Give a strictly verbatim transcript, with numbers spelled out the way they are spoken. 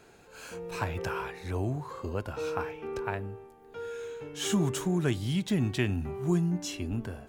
拍打柔和的海滩，诉出了一阵阵温情的